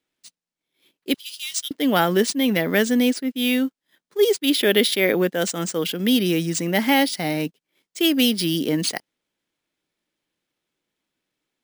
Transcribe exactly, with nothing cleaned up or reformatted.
If you hear something while listening that resonates with you, please be sure to share it with us on social media using the hashtag T B G Insight.